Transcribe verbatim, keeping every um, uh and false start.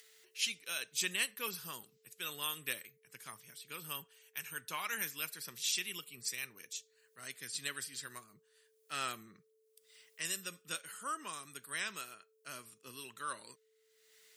She, uh, Jeanette goes home. It's been a long day at the coffee house. She goes home, and her daughter has left her some shitty-looking sandwich, right? Because she never sees her mom. Um, and then the, the her mom, the grandma of the little girl,